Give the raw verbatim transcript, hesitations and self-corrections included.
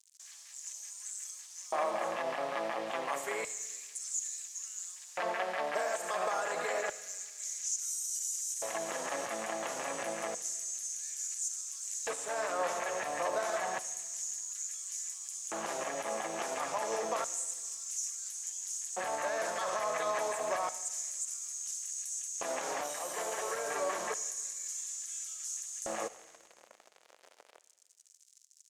My feet as my body get up. The sound of that. I hold my and my heart goes rock. I roll the rhythm.